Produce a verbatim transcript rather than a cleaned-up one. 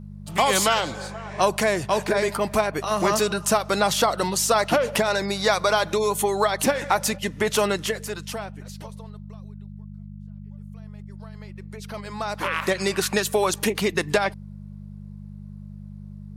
Imams. Okay, okay, let me come pop it. Uh-huh. Went to the top and I shot the Masaki. Hey. Counting me out, but I do it for Rocky. Hey. I took your bitch on the jet to the tropics. Post on the block with the work, hit the flame, make it rain, make the bitch come in my bed. That nigga snitch for his pick, hit the dock.